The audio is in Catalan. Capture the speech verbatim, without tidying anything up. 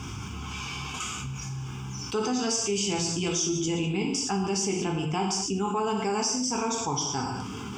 Totes les queixes i els suggeriments han de ser tramitats i no poden quedar sense resposta.